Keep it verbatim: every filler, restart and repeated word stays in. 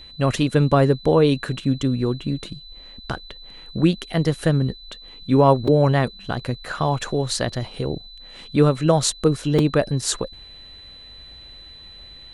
Not even by the boy could you do your duty, but, weak and effeminate, you are worn out like a cart-horse at a hill. You have lost both labour and sweat.